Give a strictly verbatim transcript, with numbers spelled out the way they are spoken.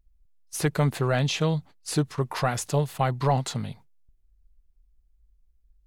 circumferential supracrestal fibrotomy.